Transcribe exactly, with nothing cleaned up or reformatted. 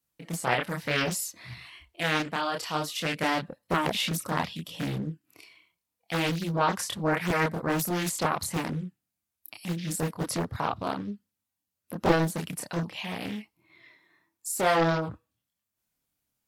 the side of her face. And Bella tells Jacob that she's glad he came. And he walks toward her, but Rosalie stops him. And he's like, what's your problem? But Bella's like, it's okay. So